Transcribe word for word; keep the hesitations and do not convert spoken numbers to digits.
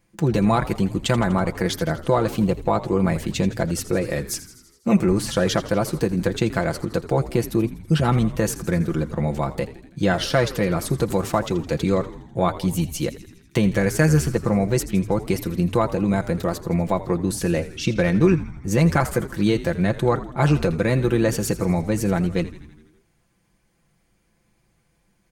de marketing cu cea mai mare creștere actuală fiind de patru ori mai eficient ca display ads. În plus, șaizeci și șapte la sută dintre cei care ascultă podcasturi își amintesc brandurile promovate, iar șaizeci și trei la sută vor face ulterior o achiziție. Te interesează să te promovezi prin podcasturi din toată lumea pentru a-ți promova produsele și brandul? Zencastr Creator Network ajută brandurile să se promoveze la nivel